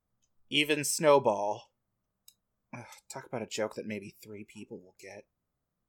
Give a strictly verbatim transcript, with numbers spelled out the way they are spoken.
even Snowball. Ugh, talk about a joke that maybe three people will get.